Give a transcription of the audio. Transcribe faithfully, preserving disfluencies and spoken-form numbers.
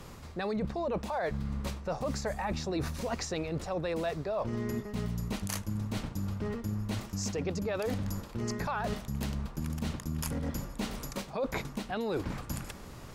Now when you pull it apart, the hooks are actually flexing until they let go. Stick it together, it's caught, hook and loop.